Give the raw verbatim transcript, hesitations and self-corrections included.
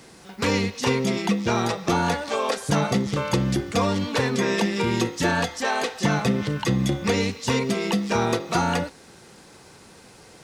Mi chiquita bacosa, cóndeme y cha cha cha. Mi chiquita bacosa.